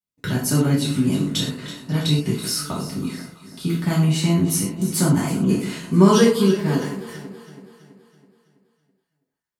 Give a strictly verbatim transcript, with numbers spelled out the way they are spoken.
pracować w Niemczech, raczej tych wschodnich. Kilka miesięcy, co najmniej, może kilka lat.